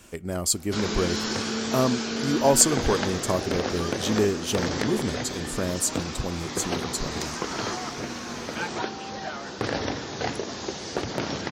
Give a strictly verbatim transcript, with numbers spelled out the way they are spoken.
right now, so give him a break. Um, you also importantly talk about the Gilets jaunes movement in France in twenty eighteen and twenty nineteen.